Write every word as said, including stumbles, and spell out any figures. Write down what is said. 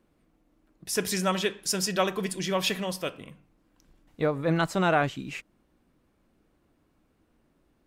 se přiznám, že jsem si daleko víc užíval všechno ostatní. Jo, vím, na co narážíš.